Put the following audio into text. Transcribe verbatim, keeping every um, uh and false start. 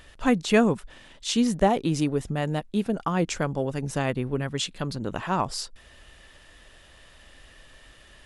By Jove, she's that easy with men that even I tremble with anxiety whenever she comes into the house.